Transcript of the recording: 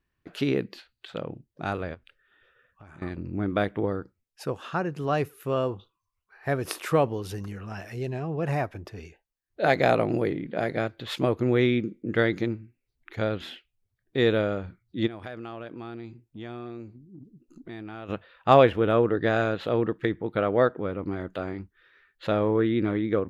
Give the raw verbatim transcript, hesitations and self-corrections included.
kids, so I left wow. and went back to work. So how did life uh, have its troubles in your life? You know, what happened to you? I got on weed. I got to smoking weed and drinking because it, uh, you know, having all that money, young, and I was always with older guys, older people, because I worked with them and everything. So, you know, you go to